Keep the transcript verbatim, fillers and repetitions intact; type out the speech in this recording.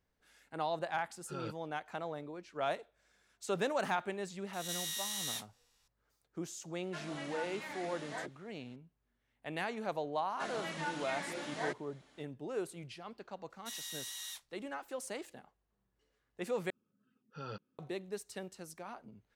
and all of the axis of evil and that kind of language, right? So then what happened is you have an Obama who swings you way forward into green, and now you have a lot of U S people who are in blue, so you jumped a couple consciousness. They do not feel safe now. They feel very how big this tent has gotten.